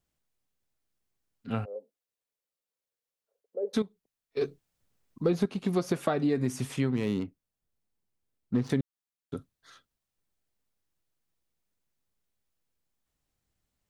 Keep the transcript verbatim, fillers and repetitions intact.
Aham. Mas o, eh, mas o que que você faria nesse filme aí? Mencione isso.